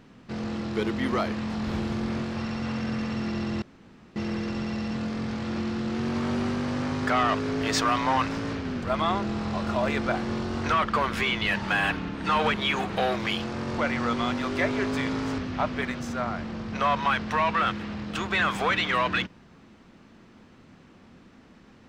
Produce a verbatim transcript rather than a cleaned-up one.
Better be right. Carl, it's Ramon. Ramon, I'll call you back. Not convenient, man. Not when you owe me. Well, Ramon, you'll get your dues. I've been inside. Not my problem. You've been avoiding your obligation.